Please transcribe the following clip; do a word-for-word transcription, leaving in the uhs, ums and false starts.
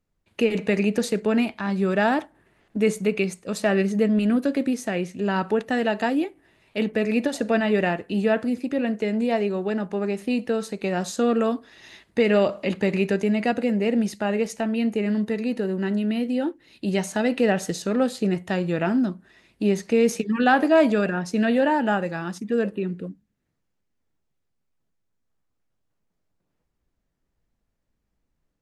que el perrito se pone a llorar desde que, o sea, desde el minuto que pisáis la puerta de la calle, el perrito se pone a llorar. Y yo al principio lo entendía, digo, bueno, pobrecito, se queda solo, pero el perrito tiene que aprender. Mis padres también tienen un perrito de un año y medio y ya sabe quedarse solo sin estar llorando. Y es que si no ladra, llora, si no llora, ladra, así todo el tiempo.